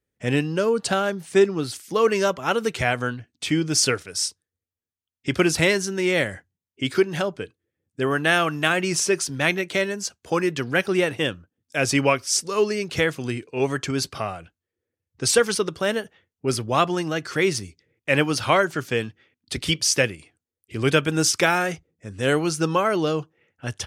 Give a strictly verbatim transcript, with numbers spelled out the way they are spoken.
and in no time Finn was floating up out of the cavern to the surface. He put his hands in the air. He couldn't help it. There were now ninety-six magnet cannons pointed directly at him as he walked slowly and carefully over to his pod. The surface of the planet was wobbling like crazy, and it was hard for Finn to keep steady. He looked up in the sky, and there was the Marlow, a